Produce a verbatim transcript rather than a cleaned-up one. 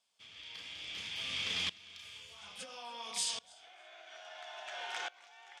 Dogs.